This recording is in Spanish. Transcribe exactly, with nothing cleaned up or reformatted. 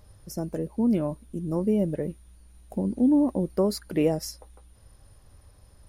Posan entre junio y noviembre, con una o dos crías.